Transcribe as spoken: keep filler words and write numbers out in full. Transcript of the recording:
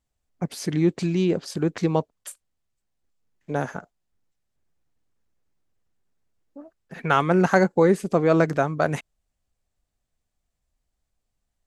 absolutely absolutely مط. احنا احنا عملنا حاجة كويسة. طب يلا يا جدعان بقى